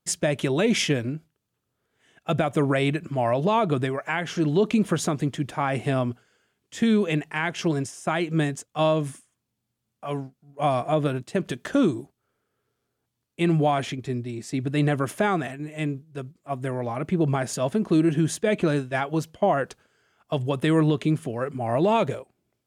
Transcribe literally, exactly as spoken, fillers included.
speculation about the raid at Mar-a-Lago. They were actually looking for something to tie him to an actual incitement of a uh, of an attempt to coup in Washington, D C, but they never found that. And, and the uh, there were a lot of people, myself included, who speculated that was part of what they were looking for at Mar-a-Lago.